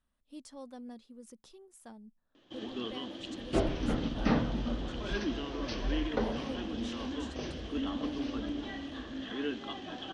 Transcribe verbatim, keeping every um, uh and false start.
He told them that he was a king's son who had been banished to this castle.